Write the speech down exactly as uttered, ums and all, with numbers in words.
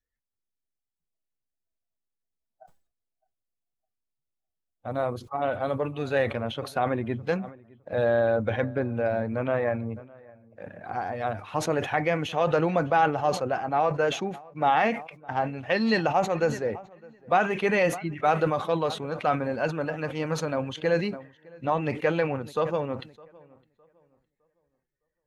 انا بصراحه انا برضو زيك، انا شخص عملي جدا. أه بحب ال- ان انا يعني آه، يعني حصلت حاجه مش هقعد الومك بقى على اللي حصل، لا انا هقعد اشوف معاك هنحل اللي حصل ده ازاي. بعد كده يا سيدي، بعد ما نخلص ونطلع من الازمه اللي احنا فيها مثلا او المشكله دي، نقعد نتكلم ونتصافى ونت...